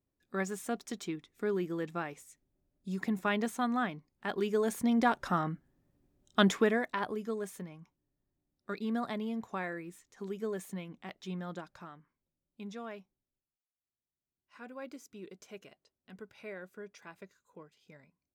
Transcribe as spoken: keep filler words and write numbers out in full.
or as a substitute for legal advice. You can find us online at legal listening dot com, on Twitter at legallistening, or email any inquiries to legallistening at gmail dot com. Enjoy! How do I dispute a ticket and prepare for a traffic court hearing?